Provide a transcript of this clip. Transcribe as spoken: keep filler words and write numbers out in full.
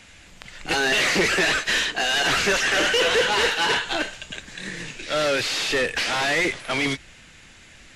Oh shit! Alright, I mean.